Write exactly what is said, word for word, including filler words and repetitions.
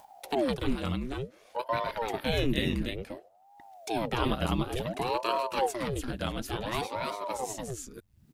Adrian, Ellendeck, der damals, damals, damals, damals, damals, damals,